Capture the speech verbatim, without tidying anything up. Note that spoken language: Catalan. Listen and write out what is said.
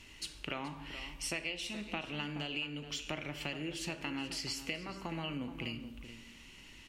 però segueixen parlant de Linux per referir-se tant al sistema com al nucli.